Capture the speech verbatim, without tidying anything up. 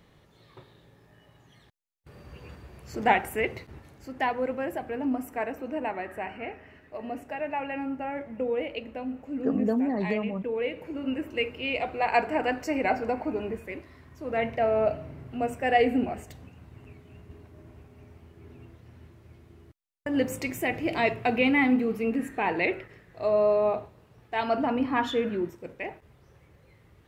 So that's it. सो त्याबरोबरच आपल्याला mascara सुद्धा लावायचा आहे. मस्कारा लावल्यानंतर डोळे एकदम खुलून दिसतात आणि डोळे खुलून दिसले की आपला अर्थातच चेहरा सुद्धा खुलून दिसेल. So that mascara is must. लिपस्टिकसाठी I again I am using this palette. त्यामधला मी हा शेड यूज करते.